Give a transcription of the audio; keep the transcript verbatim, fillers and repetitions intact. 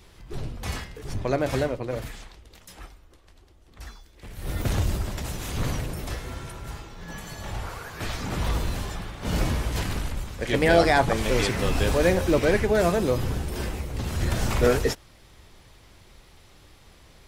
Hålla med, hålla med, hålla med. Es que mira lo que hacen. Si pueden, lo peor es que pueden hacerlo. Pero es